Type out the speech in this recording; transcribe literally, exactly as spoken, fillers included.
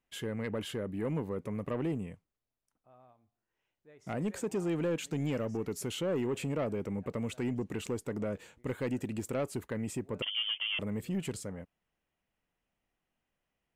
Шемы и большие объемы в этом направлении. Они, кстати, заявляют, что не работают в США и очень рады этому, потому что им бы пришлось тогда проходить регистрацию в комиссии по торговле фьючерсами.